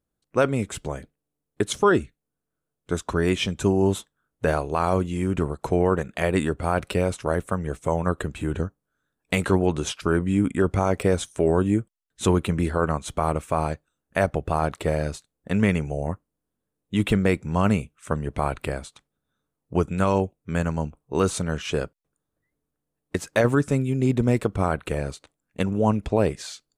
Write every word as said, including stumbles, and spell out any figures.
Let me explain. It's free. There's creation tools that allow you to record and edit your podcast right from your phone or computer. Anchor will distribute your podcast for you so it can be heard on Spotify, Apple Podcasts, and many more. You can make money from your podcast with no minimum listenership. It's everything you need to make a podcast in one place.